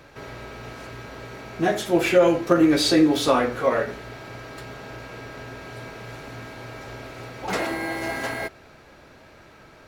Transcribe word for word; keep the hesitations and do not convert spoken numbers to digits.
Next we'll show printing a single side card.